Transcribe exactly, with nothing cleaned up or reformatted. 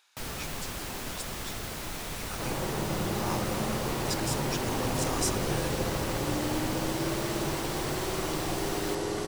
Dneska sa už v zásade